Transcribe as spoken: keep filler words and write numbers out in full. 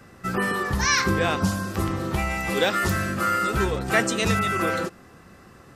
Ya, udah. Tunggu, kancing helmnya dulu.